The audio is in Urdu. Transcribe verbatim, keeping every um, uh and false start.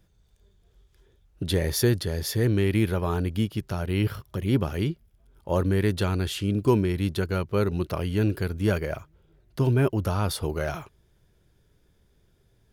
جیسے جیسے میری روانگی کی تاریخ قریب آئی اور میرے جانشین کو میری جگہ پر متعین کر دیا گیا تو میں اداس ہو گیا۔